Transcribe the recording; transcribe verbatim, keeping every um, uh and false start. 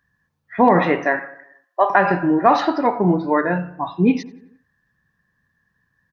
Voorzitter, wat uit het moeras getrokken moet worden, mag niet